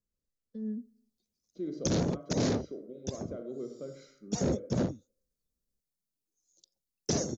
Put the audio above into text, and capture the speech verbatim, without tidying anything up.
嗯，这个小花整个手工的话，价格会翻十倍。